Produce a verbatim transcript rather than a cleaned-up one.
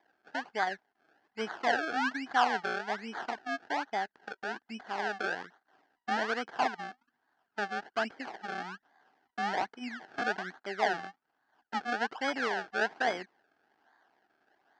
His wife was so inconsolable that he shut himself up for eight entire days, and the little covenant was he spent his time in walking his foot against the wall, until the craters were afraid